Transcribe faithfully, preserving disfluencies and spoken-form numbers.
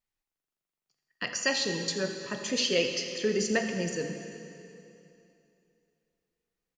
Accession to a patriciate through this mechanism